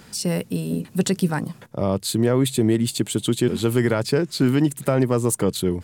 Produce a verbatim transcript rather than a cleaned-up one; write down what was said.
i wyczekiwania. A czy miałyście, mieliście przeczucie, że wygracie, czy wynik totalnie was zaskoczył?